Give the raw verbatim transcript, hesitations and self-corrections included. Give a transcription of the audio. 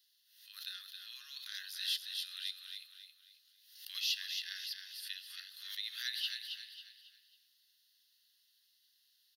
آدم‌ها رو ارزش گذاری کنیم با شریعت موافق و بگیم هر کی